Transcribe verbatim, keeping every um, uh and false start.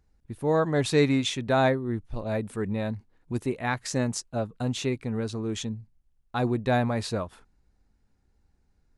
Before Mercedes should die, replied Ferdinand, with the accents of unshaken resolution, I would die myself.